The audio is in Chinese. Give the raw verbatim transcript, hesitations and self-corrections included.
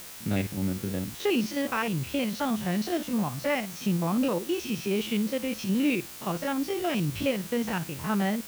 来，我们不能。摄影师把影片上传社群网站，请网友一起协寻这对情侣，好将这段影片分享给他们。